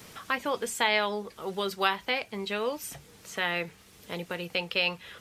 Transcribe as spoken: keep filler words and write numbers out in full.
I thought the sale was worth it in Joules, so anybody thinking,